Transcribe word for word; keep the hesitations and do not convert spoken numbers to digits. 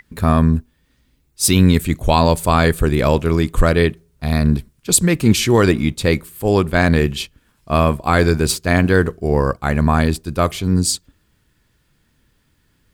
income, seeing if you qualify for the elderly credit, and just making sure that you take full advantage of either the standard or itemized deductions.